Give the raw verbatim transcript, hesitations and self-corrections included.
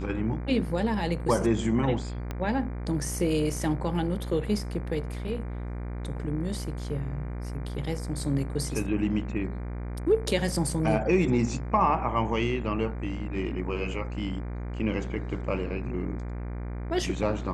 animaux. Et voilà, à l'écosystème. Ou à des humains aussi. Voilà, donc c'est encore un autre risque qui peut être créé. Donc le mieux, c'est qu'il qu'il reste dans son écosystème. C'est de limiter. Oui, qu'il reste dans son écosystème. Euh, eux, ils n'hésitent pas hein, à renvoyer dans leur pays les, les voyageurs qui, qui ne respectent pas les règles d'usage.